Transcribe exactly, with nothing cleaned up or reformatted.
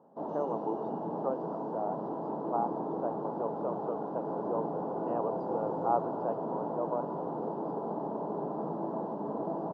Caroline Wilson throws enough darts. It's Clark who's taking my job, so so taking my job. Now it's uh, Arbor taking my job.